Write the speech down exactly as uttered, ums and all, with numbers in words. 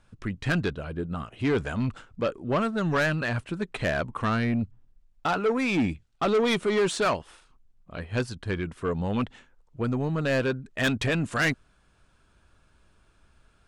pretended I did not hear them, but one of them ran after the cab, crying, "A louis! A louis for yourself!" I hesitated for a moment, when the woman added, "And ten francs."